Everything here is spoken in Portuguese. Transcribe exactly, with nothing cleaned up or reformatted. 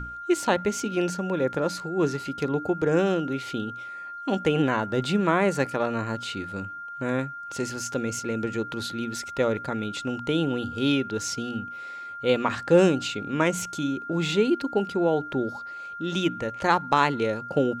e sai perseguindo essa mulher pelas ruas e fica elucubrando, enfim. Não tem nada demais aquela narrativa, né? Não sei se você também se lembra de outros livros que, teoricamente, não tem um enredo, assim, é, marcante, mas que o jeito com que o autor lida, trabalha com o